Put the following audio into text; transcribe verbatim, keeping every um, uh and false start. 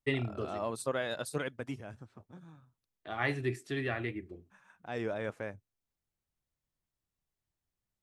تاني من الدوزنج. او سرعه سرعه بديهه. عايزه ديكستريتي عاليه جدا. ايوه ايوه فاهم.